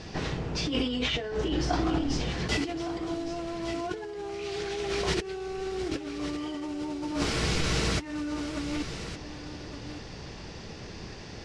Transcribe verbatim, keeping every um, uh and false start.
T V show theme songs.